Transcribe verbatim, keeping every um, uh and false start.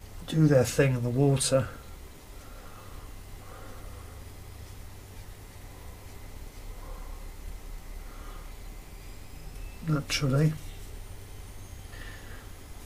do their thing in the water. Naturally.